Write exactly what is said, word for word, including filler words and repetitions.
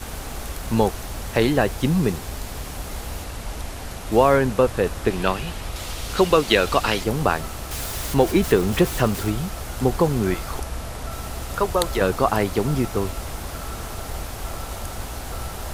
Một, hãy là chính mình. Warren Buffett từng nói, không bao giờ có ai giống bạn. Một ý tưởng rất thâm thúy, một con người. Không bao giờ có ai giống như tôi.